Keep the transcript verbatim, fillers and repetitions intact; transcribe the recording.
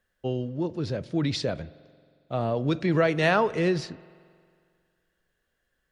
oh, what was that, forty-seven. Uh, with me right now is